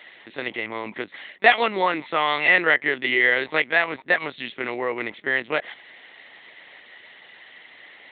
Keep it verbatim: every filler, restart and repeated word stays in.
Then he came home, because that one won song and record of the year. I was like, that was that must have just been a whirlwind experience. But